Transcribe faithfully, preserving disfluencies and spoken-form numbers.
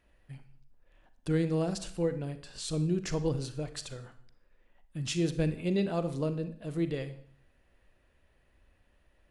During the last fortnight, some new trouble has vexed her, and she has been in and out of London every day.